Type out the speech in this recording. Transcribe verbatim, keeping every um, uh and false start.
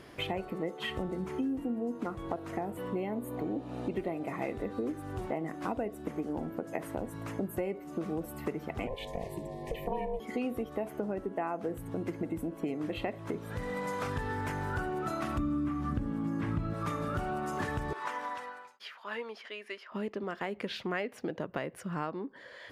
Scheikewitsch und in diesem Mutmach-Podcast lernst du, wie du dein Gehalt erhöhst, deine Arbeitsbedingungen verbesserst und selbstbewusst für dich einstellst. Ich freue mich riesig, dass du heute da bist und dich mit diesen Themen beschäftigst. Ich freue mich riesig, heute Mareike Schmalz mit dabei zu haben.